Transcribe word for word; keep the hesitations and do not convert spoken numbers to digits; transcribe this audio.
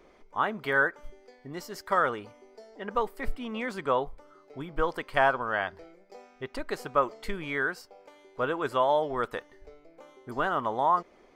I'm Garrett, and this is Carly, and about fifteen years ago, we built a catamaran. It took us about two years, but it was all worth it. We went on a long